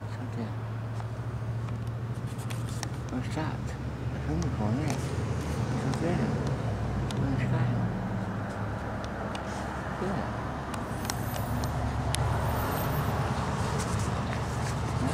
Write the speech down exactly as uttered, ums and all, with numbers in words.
Something. What's that? Something going on. Something. What's that? Yeah.